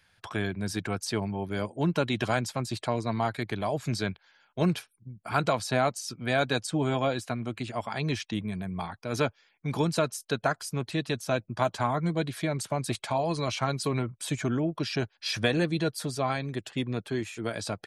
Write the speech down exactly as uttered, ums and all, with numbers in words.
eine Situation, wo wir unter die dreiundzwanzigtausender Marke gelaufen sind. Und Hand aufs Herz, wer der Zuhörer ist dann wirklich auch eingestiegen in den Markt? Also im Grundsatz, der DAX notiert jetzt seit ein paar Tagen über die vierundzwanzigtausend. Da scheint so eine psychologische Schwelle wieder zu sein, getrieben natürlich über S und